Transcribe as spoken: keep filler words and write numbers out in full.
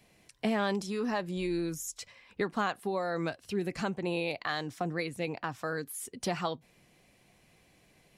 And you have used your platform through the company and fundraising efforts to help